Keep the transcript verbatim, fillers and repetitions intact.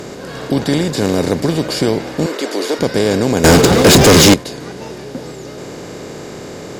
Utilitza en la reproducció un tipus de paper anomenat estargit.